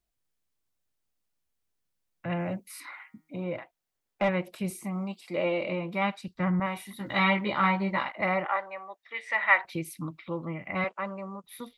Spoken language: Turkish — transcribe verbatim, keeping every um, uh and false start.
Evet. Eee, evet, kesinlikle. Eee, gerçekten ben şunu söyleyeyim, eğer bir ailede eğer anne mutluysa herkes mutlu oluyor. Eğer anne mutsuz